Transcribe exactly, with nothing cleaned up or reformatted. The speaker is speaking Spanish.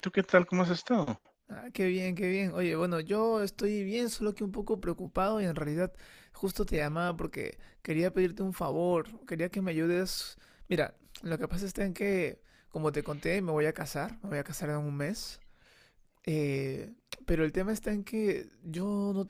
¿Tú qué tal? ¿Cómo has estado? Ah, qué bien, qué bien. Oye, bueno, yo estoy bien, solo que un poco preocupado y en realidad justo te llamaba porque quería pedirte un favor, quería que me ayudes. Mira, lo que pasa está en que, como te conté, me voy a casar, me voy a casar en un mes, eh, pero el tema está en que yo no